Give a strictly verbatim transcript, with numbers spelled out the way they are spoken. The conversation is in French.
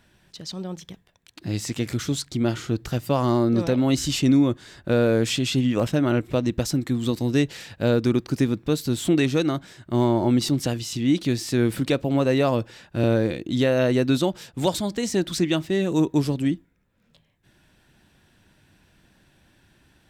situation de handicap. Et c'est quelque chose qui marche très fort, hein, notamment ouais. ici chez nous, euh, chez, chez Vivre F M. Hein, la plupart des personnes que vous entendez euh, de l'autre côté de votre poste sont des jeunes hein, en, en mission de service civique. Ce fut le cas pour moi d'ailleurs euh, il, y a, il y a deux ans. Vous ressentez tous ces bienfaits aujourd'hui ?